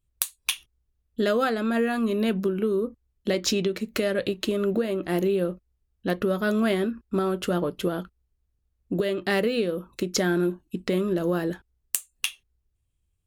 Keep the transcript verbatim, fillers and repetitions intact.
Lawala ma rangine bulu lacido kiketo i kin gweng aryo latwok angwen ma ocwak ocwak gweng aryo kicano iteng lawala.